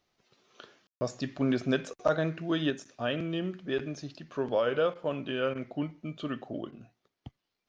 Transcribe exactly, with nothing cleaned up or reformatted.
Was die Bundesnetzagentur jetzt einnimmt, werden sich die Provider von deren Kunden zurückholen.